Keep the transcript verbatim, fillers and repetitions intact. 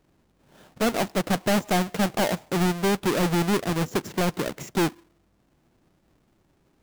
One of the couple's son climbed out of a window to a unit on the sixth floor to escape.